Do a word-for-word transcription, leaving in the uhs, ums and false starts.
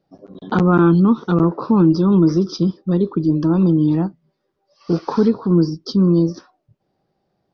abantu abakunzi b'umuziki bari kugenda bamenyera ukuri k'umuziki mwiza